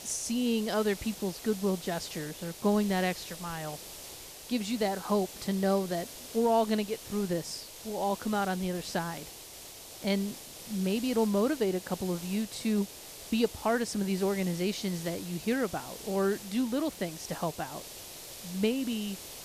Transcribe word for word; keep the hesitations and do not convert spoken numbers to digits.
seeing other people's goodwill gestures or going that extra mile gives you that hope to know that we're all going to get through this. We'll all come out on the other side. And maybe it'll motivate a couple of you to be a part of some of these organizations that you hear about, or do little things to help out. Maybe